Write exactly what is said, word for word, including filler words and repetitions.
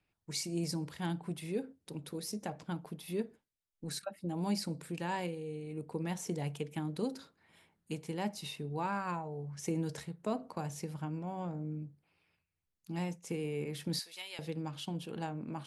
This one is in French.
ou s'ils ont pris un coup de vieux, donc toi aussi tu as pris un coup de vieux, ou soit finalement ils sont plus là et le commerce il est à quelqu'un d'autre, et tu es là, tu fais waouh, c'est une autre époque quoi, c'est vraiment. euh, ouais, t'es- je me souviens, il y avait le marchand de, jou- la